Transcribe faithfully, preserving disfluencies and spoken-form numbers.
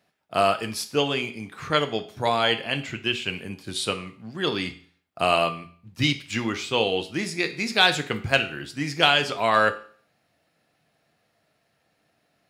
uh, instilling incredible pride and tradition into some really um, deep Jewish souls. These these guys are competitors. These guys are